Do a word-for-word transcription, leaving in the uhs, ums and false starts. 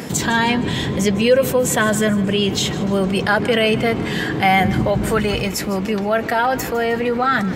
Time the beautiful southern bridge will be operated, and hopefully it will be work out for everyone.